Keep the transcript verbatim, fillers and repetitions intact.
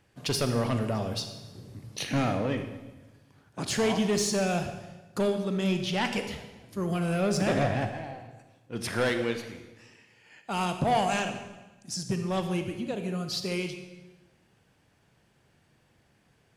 Just under one hundred dollars. Golly. I'll trade you this uh, gold lame jacket for one of those. Huh? That's great whiskey. Uh, Paul, Adam, this has been lovely, but you got to get on stage.